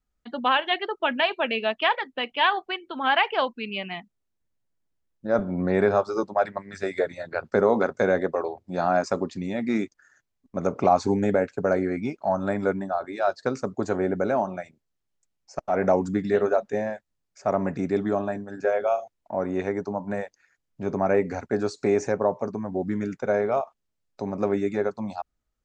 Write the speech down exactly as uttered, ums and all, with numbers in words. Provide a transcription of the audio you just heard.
तो बाहर जाके तो पढ़ना ही पड़ेगा। क्या लगता है, क्या ओपिन तुम्हारा क्या ओपिनियन है? यार मेरे हिसाब से तो तुम्हारी मम्मी सही कह रही है, घर पे रहो, घर पे रह के पढ़ो। यहाँ ऐसा कुछ नहीं है कि मतलब क्लासरूम में ही बैठ के पढ़ाई होगी। ऑनलाइन लर्निंग आ गई है आजकल, सब कुछ अवेलेबल है ऑनलाइन। सारे डाउट्स भी क्लियर हो जाते हैं, सारा मटेरियल भी ऑनलाइन मिल जाएगा। और ये है कि तुम अपने जो तुम्हारा एक घर पे जो स्पेस है प्रॉपर, तुम्हें वो भी मिलता रहेगा। तो मतलब वही है कि अगर तुम यहाँ